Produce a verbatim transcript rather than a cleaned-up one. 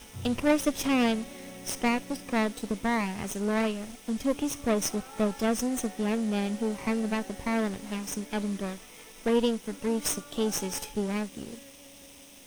In course of time, Scott was called to the bar as a lawyer, and took his place with the dozens of young men who hung about the Parliament House in Edinburgh, waiting for briefs of cases to be argued.